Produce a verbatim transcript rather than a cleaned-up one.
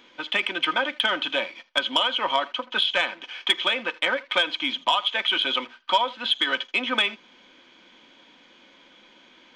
has taken a dramatic turn today as Miser Hart took the stand to claim that Eric Klensky's botched exorcism caused the spirit inhumane